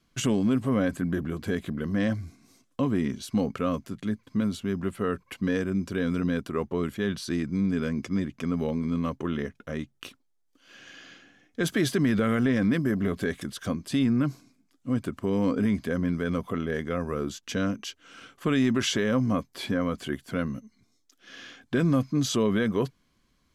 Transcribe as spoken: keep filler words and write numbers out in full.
Personer på vei til biblioteket ble med, og vi småpratet litt mens vi ble ført mer enn tre hundre meter oppover fjellsiden i den knirkende vognen av polert eik. Jeg spiste middag alene i bibliotekets kantine, og etterpå ringte jeg min venn og kollega Rose Church for å gi beskjed om at jeg var trygt fremme. Den natten sov jeg godt,